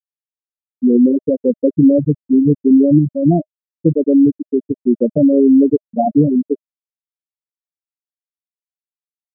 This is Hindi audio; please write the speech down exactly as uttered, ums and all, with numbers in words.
मैं क्या करता कि मैं जब पूरे दुनिया में था ना तो बदलने की कोशिश नहीं करता, मैं उनमें जो खराबी है उनको